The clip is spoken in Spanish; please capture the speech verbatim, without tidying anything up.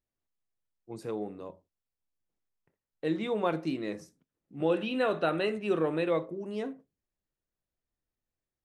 Un segundo. El Dibu Martínez. ¿Molina, Otamendi o Romero Acuña?